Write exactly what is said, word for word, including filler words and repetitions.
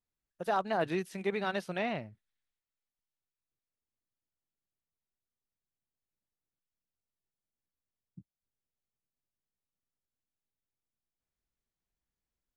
अच्छा, आपने अरिजीत सिंह के भी गाने सुने हैं?